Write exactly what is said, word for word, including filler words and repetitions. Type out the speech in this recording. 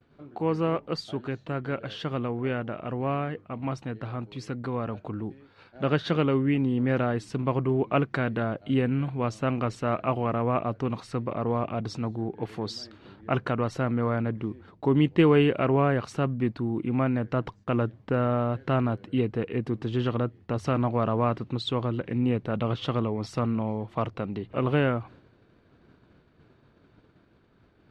كوزا السوق تاجا الشغلة ويادا أرواي أماسنا تهان تيسا جوارن كلو دغ الشغلة ويني ميرا يسمبغدو الكادا ين وسانغسا أغواروا أتون خصب أروا أدسنغو أفوس الكادوا سامي ويندو كوميتي وي أروا يخصبتو إيمان تتقلت تانات إيتا إتو تججغلت تسان أغواروا تتنسوغل إنيتا دغ الشغلة ونسانو فارتاندي الغيا